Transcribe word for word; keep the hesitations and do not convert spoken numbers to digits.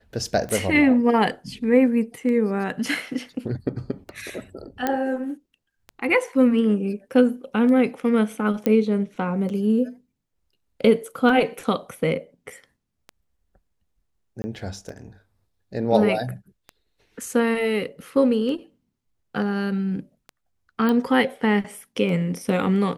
perspective on Too much, maybe too much. Um, I guess for me, because I'm like from a South Asian family, it's quite toxic. that? Interesting. In what Like, way? so for me, um, I'm quite fair skinned, so I'm not